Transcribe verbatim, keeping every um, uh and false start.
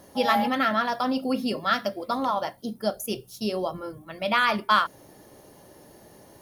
กินร้านนี้มานานมากแล้วตอนนี้กูหิวมากแต่กูต้องรอแบบอีกเกือบสิบคิวอ่ะมึงมันไม่ได้หรือเปล่า